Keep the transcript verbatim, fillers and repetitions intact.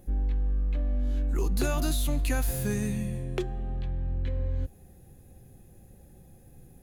l'odeur de son café.